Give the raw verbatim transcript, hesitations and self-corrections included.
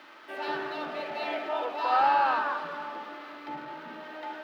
Santo che tempo fa!